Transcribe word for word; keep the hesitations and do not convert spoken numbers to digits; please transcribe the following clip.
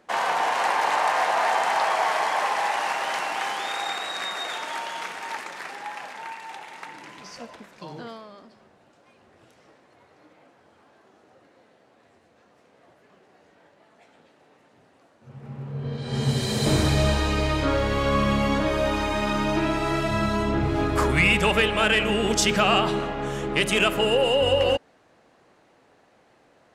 어. Qui dove il mare luccica e tira fuori